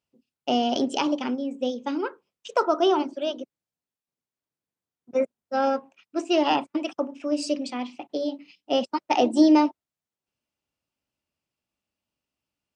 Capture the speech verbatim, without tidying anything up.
آآ أنتِ أهلِك عاملين إزاي، فاهمة؟ في طبقية عنصرية جدًا. بالضبط. بُصّي بقى عندِك حبوب في وشِّك مش عارفة إيه، آآ شنطة قديمة.